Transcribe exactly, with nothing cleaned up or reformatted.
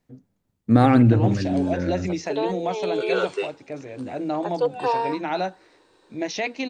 ما ما عندهم بيدولهمش ال اوقات لازم يسلموا مثلا كذا في وقت كذا، يعني لان هم بيبقوا شغالين على مشاكل